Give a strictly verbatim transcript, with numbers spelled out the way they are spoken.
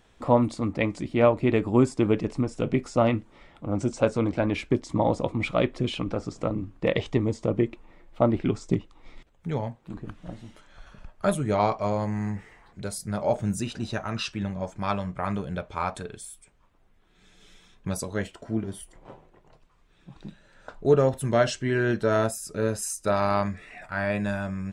kommt und denkt sich, ja, okay, der Größte wird jetzt Mister Big sein. Und dann sitzt halt so eine kleine Spitzmaus auf dem Schreibtisch und das ist dann der echte Mister Big. Fand ich lustig. Ja. Okay, also. also ja, ähm, dass eine offensichtliche Anspielung auf Marlon Brando in der Pate ist. Was auch recht cool ist. Oder auch zum Beispiel, dass es da eine